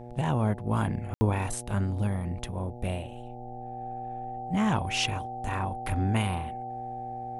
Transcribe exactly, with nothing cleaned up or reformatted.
Thou art one who hast unlearned to obey. Now shalt thou command.